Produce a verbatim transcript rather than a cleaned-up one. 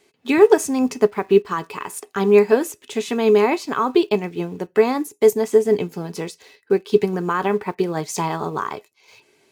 You're listening to the Preppy Podcast. I'm your host, Patricia May Marish, and I'll be interviewing the brands, businesses, and influencers who are keeping the modern preppy lifestyle alive.